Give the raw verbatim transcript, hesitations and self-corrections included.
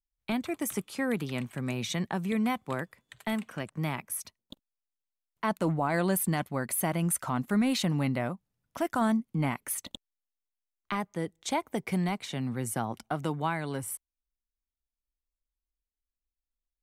enter the security information of your network and click Next. At the Wireless Network Settings confirmation window, click on Next. At the Check the Connection result of the wireless